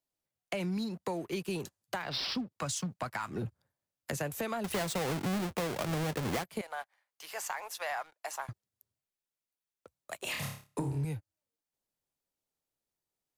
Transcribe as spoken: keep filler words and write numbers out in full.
er min bog ikke en, der er super, super gammel. Altså en femoghalvfjerds-årig uden en bog, og nogle af dem, jeg kender, de kan sagtens være, altså, ja, unge.